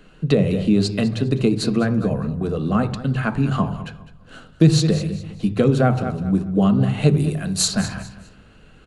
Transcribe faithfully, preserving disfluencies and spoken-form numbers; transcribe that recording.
day he has entered the gates of Langoran with a light and happy heart. This day he goes out of them with one heavy and sad.